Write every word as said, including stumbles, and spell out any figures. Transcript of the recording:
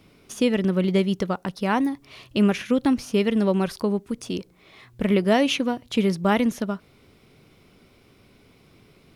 Северного Ледовитого океана и маршрутом Северного морского пути, пролегающего через Баренцево